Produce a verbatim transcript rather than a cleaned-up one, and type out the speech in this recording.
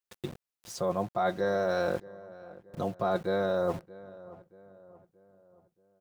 só não paga, não paga